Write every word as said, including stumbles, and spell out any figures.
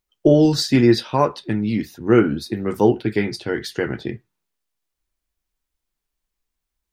All Celia's heart and youth rose in revolt against her extremity.